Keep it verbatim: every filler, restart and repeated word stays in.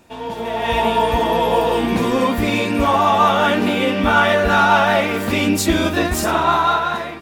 Oh, moving on in my life into the time.